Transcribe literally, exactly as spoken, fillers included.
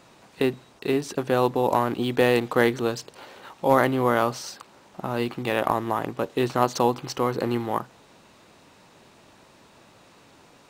it is available on eBay and Craigslist or anywhere else. Uh, you can get it online, but it is not sold in stores anymore.